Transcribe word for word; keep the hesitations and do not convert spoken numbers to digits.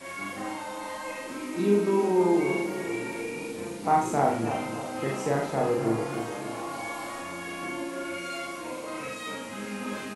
E o do passado, o que você achava do